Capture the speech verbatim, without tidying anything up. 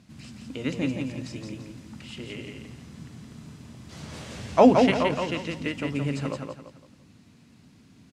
Yeah, this nigga can see me. Shit. Oh, oh shit, oh shit, this bitch over here.